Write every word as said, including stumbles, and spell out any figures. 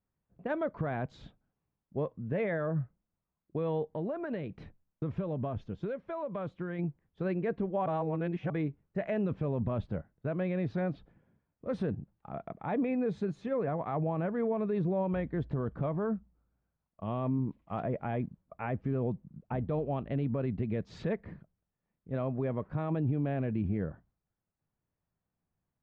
Democrats, well, there will eliminate the filibuster. So they're filibustering so they can get to Wall and then Shelby to end the filibuster. Does that make any sense? Listen, I, I mean this sincerely. I, I want every one of these lawmakers to recover. Um, I, I, I feel I don't want anybody to get sick. You know, we have a common humanity here.